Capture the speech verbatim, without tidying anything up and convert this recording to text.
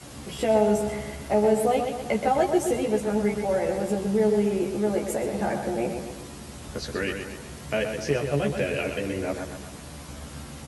shows. It was like, it felt like the city was hungry for it. It was a really, really exciting time for me. That's great. I see. I, I like that. I mean,